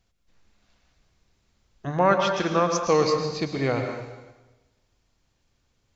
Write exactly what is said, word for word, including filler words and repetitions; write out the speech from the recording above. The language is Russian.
матч тринадцатого сентября